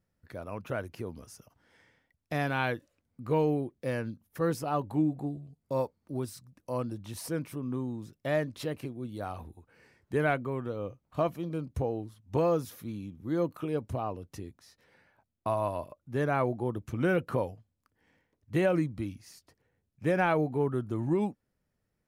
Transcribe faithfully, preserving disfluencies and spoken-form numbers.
Okay, I don't try to kill myself. And I go and first I'll Google up what's on the Central News and check it with Yahoo. Then I go to Huffington Post, BuzzFeed, Real Clear Politics. Uh, then I will go to Politico, Daily Beast. Then I will go to The Root,